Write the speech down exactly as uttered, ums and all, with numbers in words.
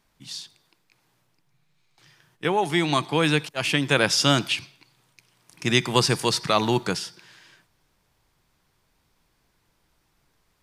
Eu ouvi uma coisa que achei interessante. Queria que você fosse para Lucas.